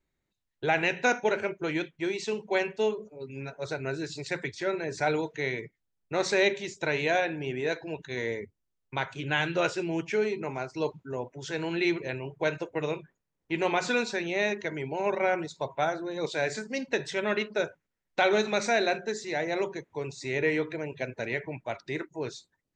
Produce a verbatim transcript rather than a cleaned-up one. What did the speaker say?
La neta, por ejemplo, yo, yo hice un cuento, no- o sea, no es de ciencia ficción, es algo que, no sé, X traía en mi vida como que maquinando hace mucho y nomás lo, lo puse en un libro, en un cuento, perdón, y nomás se lo enseñé que a mi morra, a mis papás, güey, o sea, esa es mi intención ahorita. Tal vez más adelante, si hay algo que considere yo que me encantaría compartir, pues